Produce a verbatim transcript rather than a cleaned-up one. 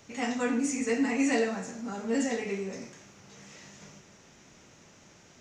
Thank God मी Caesar नाही झालं माझं, नॉर्मल झालं डिलिव्हरी.